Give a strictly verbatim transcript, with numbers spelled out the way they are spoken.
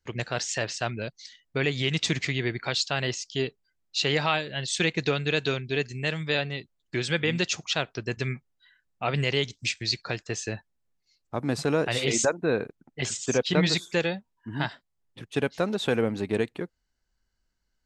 ne kadar sevsem de böyle yeni türkü gibi birkaç tane eski şeyi ha, hani sürekli döndüre döndüre dinlerim ve hani gözüme benim de çok çarptı dedim abi nereye gitmiş müzik kalitesi? Abi mesela Hani es, şeyden de Türkçe eski rapten de müzikleri Hı hı. ha Türkçe rapten de söylememize gerek yok.